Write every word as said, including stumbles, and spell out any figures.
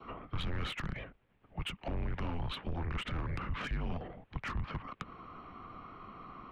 is a mystery which only those will understand who feel the truth of it.